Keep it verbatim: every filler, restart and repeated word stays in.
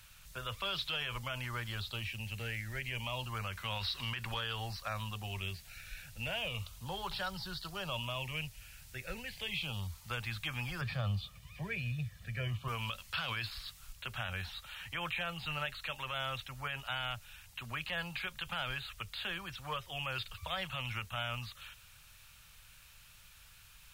But the first day of a brand new radio station today, Radio Maldwyn across mid-Wales and the borders. Now, more chances to win on Maldwyn. The only station that is giving you the chance free to go from Paris to Paris. Your chance in the next couple of hours to win our weekend trip to Paris for two. It's worth almost five hundred pounds.